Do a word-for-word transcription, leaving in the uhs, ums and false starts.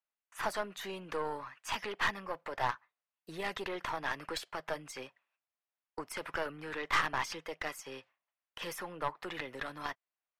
서점 주인도 책을 파는 것보다 이야기를 더 나누고 싶었던지 우체부가 음료를 다 마실 때까지 계속 넋두리를 늘어놓았다.